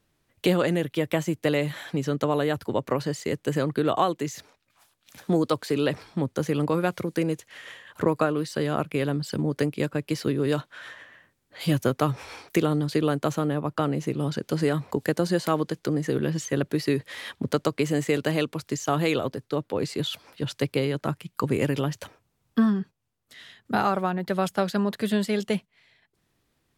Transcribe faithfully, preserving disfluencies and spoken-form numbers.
kehoenergia käsittelee, niin se on tavallaan jatkuva prosessi, että se on kyllä altis muutoksille, mutta silloin kun on hyvät rutiinit ruokailuissa ja arkielämässä muutenkin ja kaikki sujuu ja, ja tota, tilanne on sillain tasainen ja vakaa, niin silloin se tosiaan, kun ketosia on saavutettu, niin se yleensä siellä pysyy. Mutta toki sen sieltä helposti saa heilautettua pois, jos, jos tekee jotakin kovin erilaista. Mm. Mä arvaan nyt jo vastauksen, mutta kysyn silti.